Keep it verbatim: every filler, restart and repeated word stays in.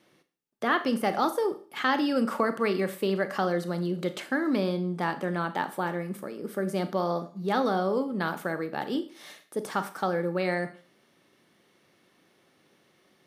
That being said, also, how do you incorporate your favorite colors when you determine that they're not that flattering for you? For example, yellow, not for everybody. It's a tough color to wear.